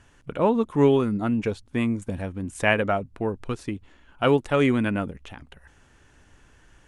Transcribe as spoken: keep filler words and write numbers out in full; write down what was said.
But all the cruel and unjust things that have been said about poor pussy I will tell you in another chapter.